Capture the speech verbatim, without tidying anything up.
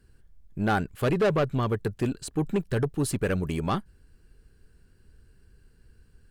நான் ஃபரிதாபாத் மாவட்டத்தில் ஸ்புட்னிக் தடுப்பூசி பெற முடியுமா?